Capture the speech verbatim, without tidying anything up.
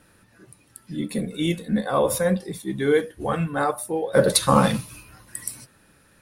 You can eat an elephant if you do it one mouthful at a time.